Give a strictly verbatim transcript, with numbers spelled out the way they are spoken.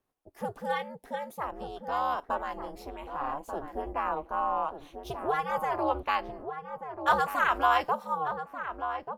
คือเพื่อนเพื่อนสามีก็ประมาณหนึ่งใช่ไหมคะส่วนเพื่อนเราก็คิดว่าน่าจะรวมกันเอาสักสามร้อยก็พอเอาสักสามร้อยก็